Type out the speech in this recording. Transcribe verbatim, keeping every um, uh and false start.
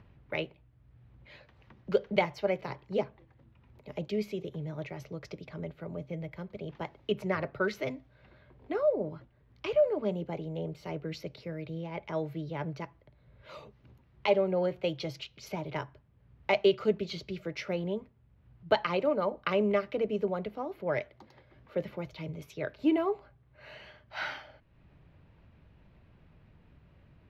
right? That's what I thought. Yeah. I do see the email address looks to be coming from within the company, but it's not a person. No, I don't know anybody named cybersecurity at L V M. I don't know if they just set it up. It could be just be for training, but I don't know. I'm not going to be the one to fall for it for the fourth time this year, you know?